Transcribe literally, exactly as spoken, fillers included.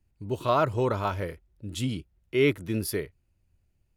بخار ہو رہا ہے، جی ایک دن سے۔